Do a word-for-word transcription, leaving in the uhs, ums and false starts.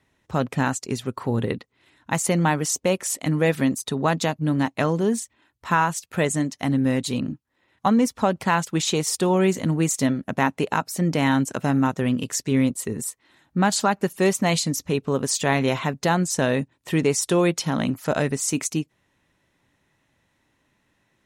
podcast is recorded. I send my respects and reverence to Whadjuk Noongar elders, past, present and emerging. On this podcast, we share stories and wisdom about the ups and downs of our mothering experiences, much like the First Nations people of Australia have done so through their storytelling for over sixty